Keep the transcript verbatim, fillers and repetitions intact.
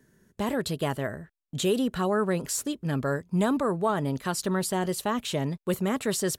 better together. J D Power ranks Sleep Number number one in customer satisfaction with mattresses